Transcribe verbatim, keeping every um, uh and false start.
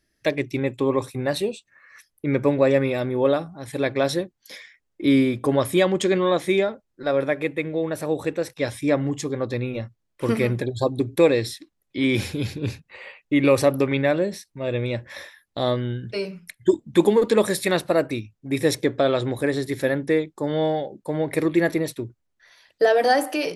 que tiene todos los gimnasios y me pongo ahí a mi, a mi bola a hacer la clase. Y como hacía mucho que no lo hacía, la verdad que tengo unas agujetas que hacía mucho que no tenía, porque entre los abductores y, y los abdominales, madre mía. Am, Sí. ¿tú, tú cómo te lo gestionas para ti? Dices que para las mujeres es diferente. ¿Cómo, cómo, qué rutina tienes tú? La verdad es que